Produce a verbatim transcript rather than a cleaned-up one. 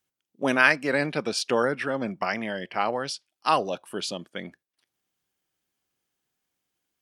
When I get into the storage room in Binary Towers, I'll look for something.